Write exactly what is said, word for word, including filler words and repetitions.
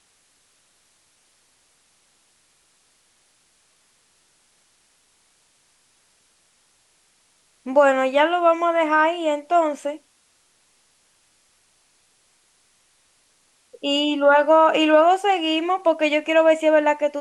Bueno, ya lo vamos a dejar ahí entonces. Y luego, y luego seguimos porque yo quiero ver si es verdad que tú